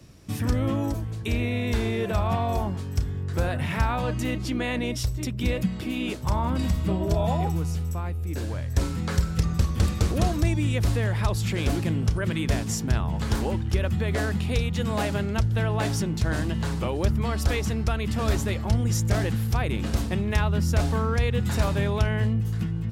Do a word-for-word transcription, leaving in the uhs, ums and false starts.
Through it all, but how did you manage to get pee on the wall? It was five feet away. Well, maybe if they're house trained, we can remedy that smell. We'll get a bigger cage and liven up their lives in turn. But with more space and bunny toys, they only started fighting. And now they're separated till they learn.